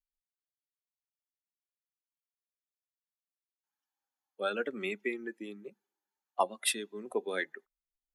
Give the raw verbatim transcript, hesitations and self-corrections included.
ඔයාලට මේ පේන්න තියෙන්නේ අවක්ෂේප වුණු කොපොහයිඩ්‍රෝ.